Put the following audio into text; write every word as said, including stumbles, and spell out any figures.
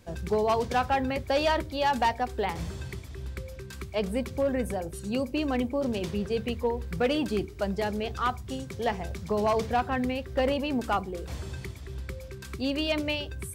गोवा उत्तराखंड में तैयार किया backup plan. Exit poll results, UP Manipur में बीजेपी को बड़ी जीत, पंजाब में आप की लहर, गोवा उत्तराखंड में करीबी मुकाबले। ईवीएम में